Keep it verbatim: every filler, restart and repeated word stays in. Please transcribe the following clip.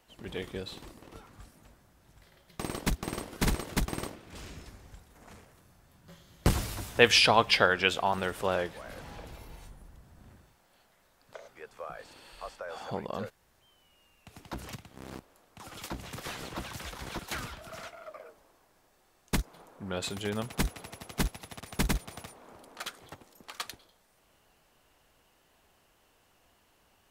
It's ridiculous. They have shock charges on their flag. Hold on. Messaging them.